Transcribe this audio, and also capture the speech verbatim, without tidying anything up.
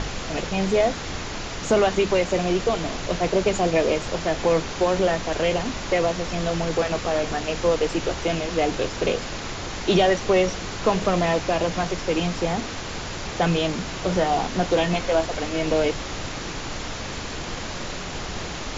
emergencias, solo así puedes ser médico, no. O sea, creo que es al revés. O sea, por, por la carrera te vas haciendo muy bueno para el manejo de situaciones de alto estrés. Y ya después, conforme agarras más experiencia, también, o sea, naturalmente vas aprendiendo